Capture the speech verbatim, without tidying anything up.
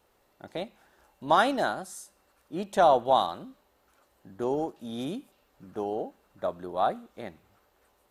okay, minus eta one dou E dou W I N.